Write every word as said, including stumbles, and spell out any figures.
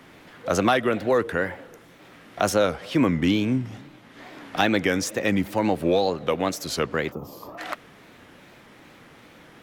As a migrant worker, as a human being, I'm against any form of wall that wants to separate us.